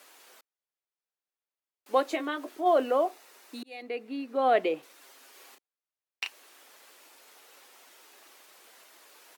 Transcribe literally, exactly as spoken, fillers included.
Boche mag polo, yiende gi gode.